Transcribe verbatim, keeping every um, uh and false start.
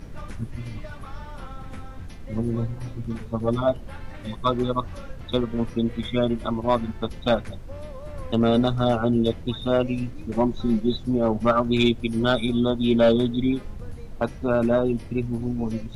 الفضلات القذرة سبب في انتشار الأمراض الفتاكة، كما نهى عن الاغتسال بغمس الجسم أو بعضه في الماء الذي لا يجري حتى لا يكرهه.